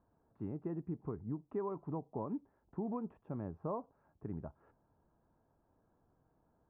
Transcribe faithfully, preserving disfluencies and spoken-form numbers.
재즈피플 육 개월 구독권 두 분 추첨해서 드립니다.